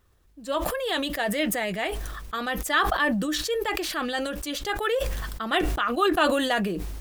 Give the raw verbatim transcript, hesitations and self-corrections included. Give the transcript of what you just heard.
যখনই আমি কাজের জায়গায় আমার চাপ আর দুশ্চিন্তাকে সামলানোর চেষ্টা করি, আমার পাগল পাগল লাগে।